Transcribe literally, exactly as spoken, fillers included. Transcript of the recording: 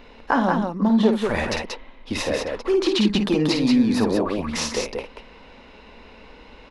Ah, Monsieur Fred, he said, when did you begin to use a walking stick?